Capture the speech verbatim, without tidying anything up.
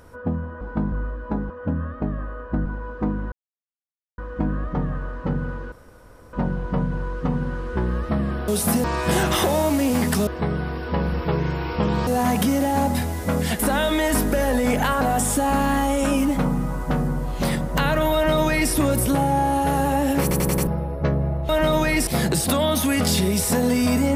Hold me close till I get up. Time is barely on our side. I don't wanna waste what's left. Wanna waste the storms we chase are leading.